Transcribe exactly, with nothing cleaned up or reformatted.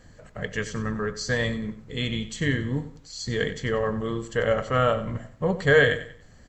I just remembered saying eighty-two, C I T R moved to F M. Okay.